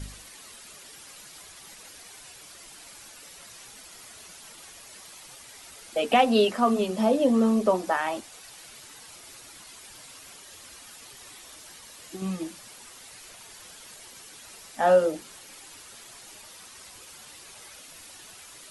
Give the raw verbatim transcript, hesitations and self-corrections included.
Để cái gì không nhìn thấy nhưng luôn tồn tại. Ừ. Ừ.